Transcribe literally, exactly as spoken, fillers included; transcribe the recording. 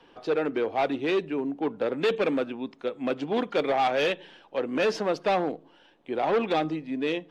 आचरण व्यवहार है जो उनको डरने पर मजबूत कर, मजबूर कर रहा है। और मैं समझता हूं कि राहुल गांधी जी ने